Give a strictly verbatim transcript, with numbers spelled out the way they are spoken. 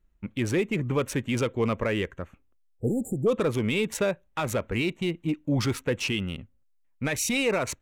из этих двадцати законопроектов. Речь идет, разумеется, о запрете и ужесточении. На сей раз